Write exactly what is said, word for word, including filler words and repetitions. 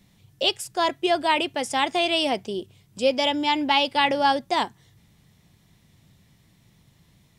એક સ્કોર્પિયો ગાડી પસાર થઈ રહી હતી, જે દરમિયાન બાઇક આડું આવતા